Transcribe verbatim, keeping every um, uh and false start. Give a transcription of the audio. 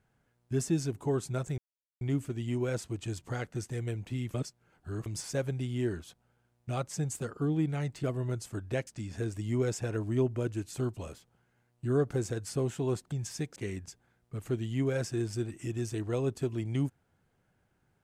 This is, of course, nothing new for the U S, which has practiced M M T for seventy years. Not since the early nineteen governments for decades has the U S had a real budget surplus. Europe has had socialist in six decades, but for the U S is it, it is a relatively new